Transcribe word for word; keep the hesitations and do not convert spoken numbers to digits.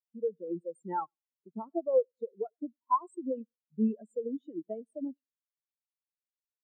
Peter joins us now to talk about what could possibly be a solution. Thanks so much.